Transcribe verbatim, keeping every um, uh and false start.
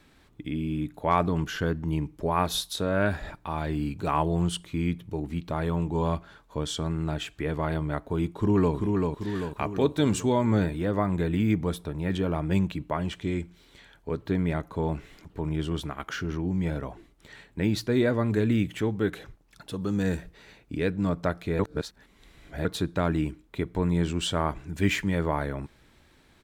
i kładą przed nim płasce, a i gałązki, bo witają go, hosanna śpiewają jako i królo, królo, królo. A potem słomy Ewangelii, bo to niedziela męki pańskiej, o tym, jako Pan Jezus na krzyżu umiera. No i z tej Ewangelii chciałbym, co by my jedno takie czytali, kiedy Pan Jezusa wyśmiewają.